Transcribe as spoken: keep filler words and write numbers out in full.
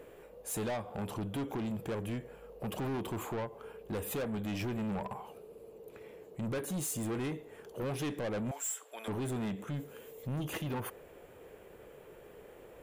C'est là, entre deux collines perdues, qu'on trouvait autrefois la ferme des Genêts noirs. Une bâtisse isolée, rongée par la mousse, où ne résonnait plus ni cri d'enfant,